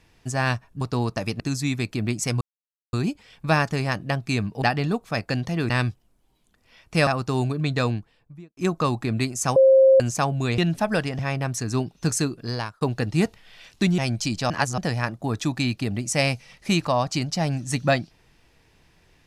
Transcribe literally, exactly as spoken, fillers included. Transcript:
ra ô tô tại Việt Nam tư duy về kiểm định xe mới và thời hạn đăng kiểm đã đến lúc phải cần thay đổi Nam. Theo ô tô Nguyễn Minh Đồng, việc yêu cầu kiểm định sáu lần sau mười năm pháp luật hiện hai năm sử dụng thực sự là không cần thiết. Tuy nhiên, hành chỉ cho áp dụng thời hạn của chu kỳ kiểm định xe khi có chiến tranh, dịch bệnh.